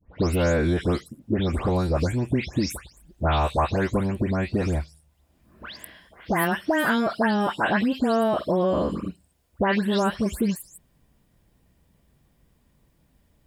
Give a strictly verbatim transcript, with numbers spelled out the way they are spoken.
že je to jednoducho len zabehnutý psík a páchajú po ňom tí majiteľia. Vlastne, a je to tak, že vlastne psík